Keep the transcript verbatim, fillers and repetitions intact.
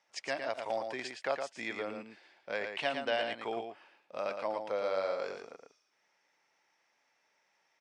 Tican a affronté Scott Stevens, euh, Ken Danico euh, contre... Euh,